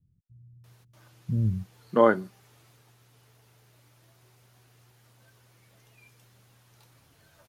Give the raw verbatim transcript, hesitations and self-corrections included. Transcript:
Hm. Neun.